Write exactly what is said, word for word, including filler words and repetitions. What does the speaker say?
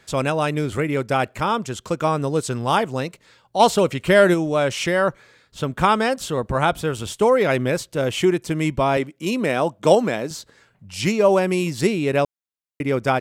It's on L I News Radio dot com. Just click on the Listen Live link. Also, if you care to uh, share some comments or perhaps there's a story I missed, uh, shoot it to me by email, Gomez, G O M E Z, at L I News Radio dot com.